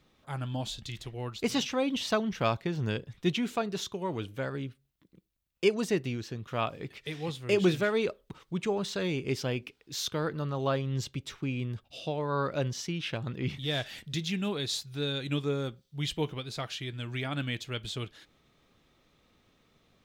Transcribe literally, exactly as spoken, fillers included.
animosity towards them. It's a strange soundtrack, isn't it? Did you find the score was very... It was idiosyncratic. It was very... It was very... Would you all say it's like skirting on the lines between horror and sea shanty? Yeah. Did you notice the... You know, the... We spoke about this actually in the Reanimator episode.